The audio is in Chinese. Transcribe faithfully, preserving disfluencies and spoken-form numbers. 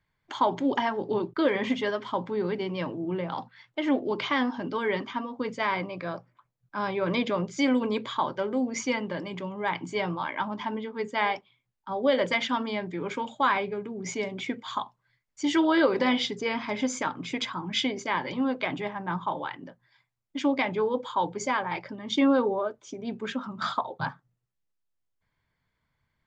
跑步，哎，我我个人是觉得跑步有一点点无聊，但是我看很多人他们会在那个，呃，有那种记录你跑的路线的那种软件嘛，然后他们就会在啊、为了在上面，比如说画一个路线去跑。其实我有一段时间还是想去尝试一下的，因为感觉还蛮好玩的。但是我感觉我跑不下来，可能是因为我体力不是很好吧。